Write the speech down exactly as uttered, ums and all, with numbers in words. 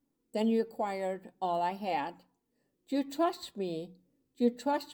Then you acquired all I had. Do you trust me? Do you trust